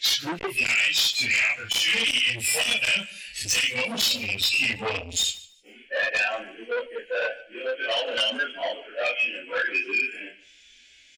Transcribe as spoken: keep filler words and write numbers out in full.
group of guys to the opportunity in front of them to take over some of those key roles. We sat down and we looked at the, we looked at all the numbers and all the production and where to lose, and